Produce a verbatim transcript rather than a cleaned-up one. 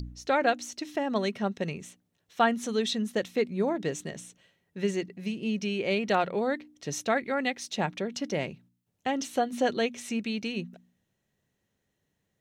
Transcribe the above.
startups to family companies. Find solutions that fit your business. Visit V E D A dot org to start your next chapter today. And Sunset Lake C B D.